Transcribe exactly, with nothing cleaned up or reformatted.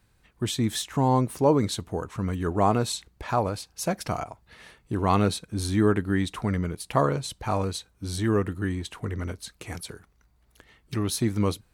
receive strong flowing support from a Uranus Pallas sextile. Uranus zero degrees twenty minutes Taurus, Pallas zero degrees twenty minutes Cancer. You'll receive the most